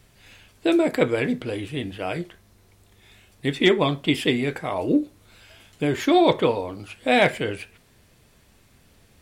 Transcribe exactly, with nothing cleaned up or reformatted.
They make a very pleasing sight. If you want to see a cow, they're short horns, asses.